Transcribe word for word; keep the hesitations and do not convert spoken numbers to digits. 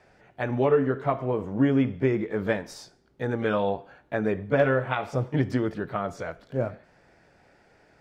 And what are your couple of really big events in the middle, and they better have something to do with your concept. Yeah.